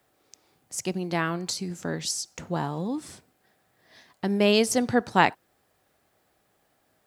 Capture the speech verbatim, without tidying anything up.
Skipping down to verse twelve. Amazed and perplexed,